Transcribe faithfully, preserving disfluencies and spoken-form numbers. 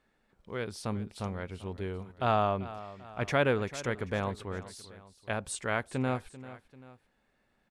as some songwriters will do. Um, I try to like strike a balance where it's abstract enough